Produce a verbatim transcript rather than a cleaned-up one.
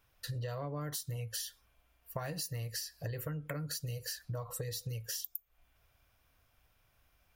Java barred snakes, file snakes, elephant trunk snakes, dog-faced snakes.